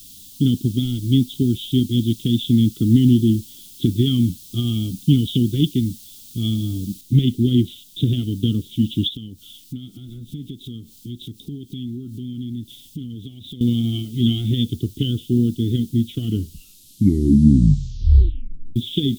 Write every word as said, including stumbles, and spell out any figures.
you know, provide mentorship, education, and community to them, uh, you know, so they can uh, make way to have a better future. So, you know, I, I think it's a it's a cool thing we're doing, and it, you know, it's also, uh, you know, I had to prepare for it to help me try to, you know, shape